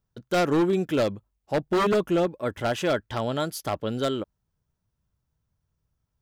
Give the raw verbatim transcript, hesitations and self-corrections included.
Calcutta rowing club हो पयलो club अठराशें अठ्ठावन त स्थापन जाल्लो.